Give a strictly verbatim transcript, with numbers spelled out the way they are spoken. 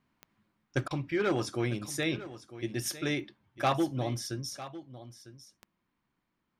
The computer was going insane. It displayed garbled nonsense.